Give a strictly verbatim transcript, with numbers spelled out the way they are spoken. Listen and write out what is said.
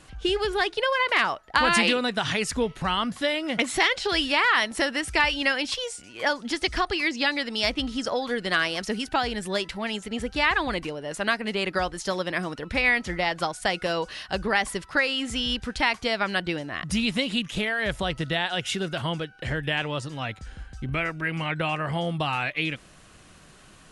he was like, you know what, I'm out. What's I, he doing, like the high school prom thing? Essentially, yeah. And so this guy, you know, and she's just a couple years younger than me. I think he's older than I am. So he's probably in his late twenties. And he's like, yeah, I don't want to deal with this. I'm not going to date a girl that's still living at home with her parents. Her dad's all psycho, aggressive, crazy, protective. I'm not doing that. Do you think he'd care if, like, the dad, like, she lived at home, but her dad wasn't like, you better bring my daughter home by eight o'clock?